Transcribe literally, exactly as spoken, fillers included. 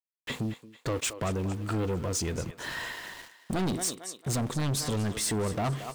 touchpadem grubas jeden. No nic, zamknąłem stronę P C Worda,